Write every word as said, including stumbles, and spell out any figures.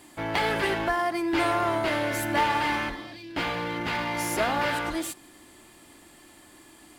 Everybody knows that softly